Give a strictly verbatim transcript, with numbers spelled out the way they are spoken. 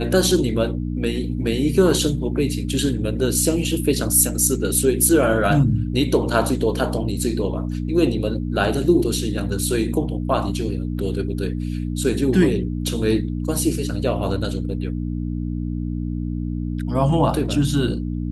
但是你们每每一个生活背景，就是你们的相遇是非常相似的，所以自然而然嗯你懂他最多，他懂你最多吧，因为你们来的路都是一样的，所以共同话题就会很多，对不对？所以就对。会成为关系非常要好的那种朋友，然后啊，对吧？就是